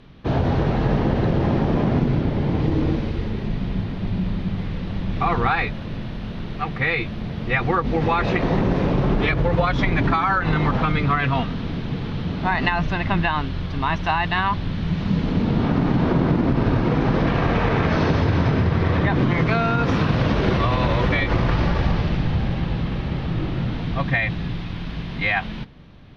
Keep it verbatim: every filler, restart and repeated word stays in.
All right. Okay. Yeah, we're we're washing. Yeah, we're washing the car, and then we're coming right home. All right, now it's going to come down to my side now. Yep, there it goes. Oh, okay. Okay. Yeah.